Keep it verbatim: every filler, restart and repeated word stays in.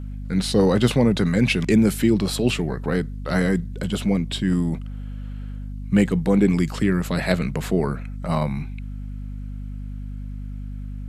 And so I just wanted to mention, in the field of social work, right, I, I just want to make abundantly clear, if I haven't before, um,